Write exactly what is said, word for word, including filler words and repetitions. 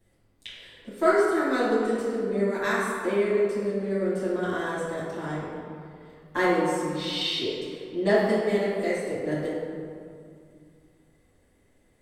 The first time I looked into the mirror, I stared into the mirror until my eyes got tired. I didn't see shit. Nothing manifested, nothing.